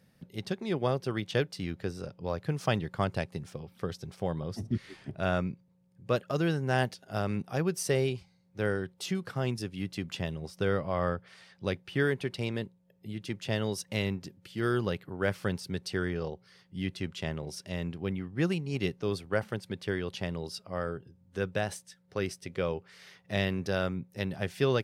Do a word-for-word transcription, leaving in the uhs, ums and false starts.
It took me a while to reach out to you because, uh, well, I couldn't find your contact info first and foremost. um, but other than that, um, I would say there are two kinds of YouTube channels. There are like pure entertainment YouTube channels and pure like reference material YouTube channels. And when you really need it, those reference material channels are the best place to go. And um, and I feel like